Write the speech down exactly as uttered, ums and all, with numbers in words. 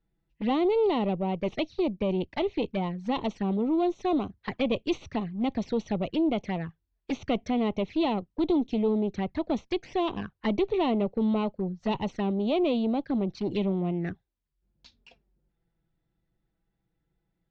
Ranar Laraba da tsakiyar dare ƙarfe ɗaya za a samu ruwan sama haɗe da iska na kaso saba'in da tara. Iskar tana tafiya gudun kilomita takwas duk sa'a. A duk ranakun mako za a samu yanayi makamancin irin wannan.